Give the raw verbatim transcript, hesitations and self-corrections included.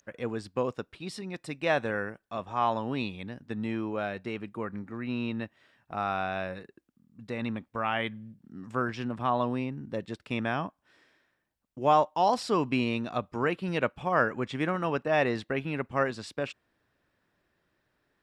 It was both a piecing it together of Halloween, the new uh, David Gordon Green, uh, Danny McBride version of Halloween that just came out, while also being a Breaking It Apart, which if you don't know what that is, Breaking It Apart is a special